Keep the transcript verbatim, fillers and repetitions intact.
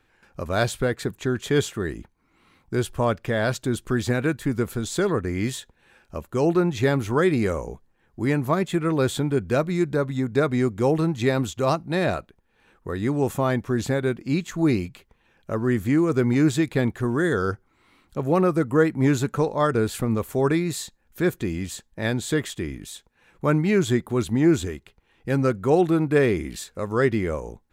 of aspects of church history. This podcast is presented through the facilities of Golden Gems Radio. We invite you to listen to w w w dot golden gems dot net, where you will find presented each week a review of the music and career of one of the great musical artists from the forties, fifties, and sixties, when music was music in the golden days of radio.